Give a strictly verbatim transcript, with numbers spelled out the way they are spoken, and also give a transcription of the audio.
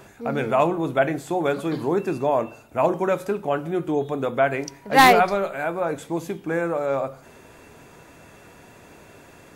Mm-hmm. I mean, Rahul was batting so well, so if Rohit is gone, Rahul could have still continued to open the batting. And right. you have a have an explosive player. Uh,